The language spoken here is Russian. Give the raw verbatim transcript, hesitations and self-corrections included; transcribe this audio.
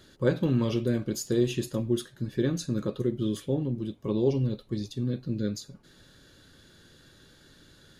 Поэтому мы ожидаем предстоящей Стамбульской конференции, на которой, безусловно, будет продолжена эта позитивная тенденция.